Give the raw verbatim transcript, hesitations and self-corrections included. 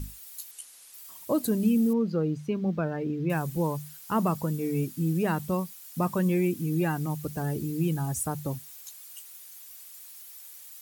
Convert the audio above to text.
Otu n'ime ụzọ ise mụbara iri abụọ agbakọnyere iri atọ gbakọnyere iri anọ pụtara iri na asatọ.